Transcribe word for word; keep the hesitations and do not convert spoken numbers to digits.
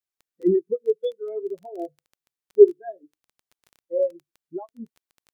and you're putting your finger over the hole to the vein, and nothing